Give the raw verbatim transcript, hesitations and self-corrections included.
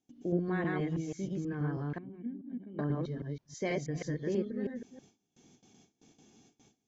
Uma mena signal, rellotge, set de setembre.